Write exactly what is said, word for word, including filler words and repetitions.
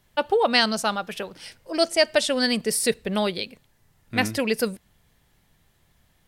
på med en och samma person. Och låt säga att personen inte är supernojig. Mm. Mest troligt så